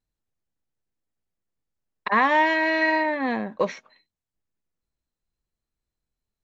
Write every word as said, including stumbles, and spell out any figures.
Ah, uf,